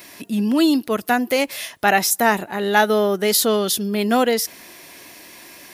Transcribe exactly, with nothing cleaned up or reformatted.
y muy importante para estar al lado de esos menores.